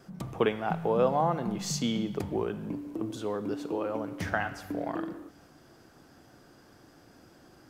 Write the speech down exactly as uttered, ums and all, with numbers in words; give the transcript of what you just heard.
putting that oil on, and you see the wood absorb this oil and transform.